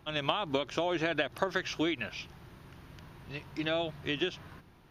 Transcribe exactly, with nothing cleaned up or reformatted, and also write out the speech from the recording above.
And in my book, it's always had that perfect sweetness. You know, it just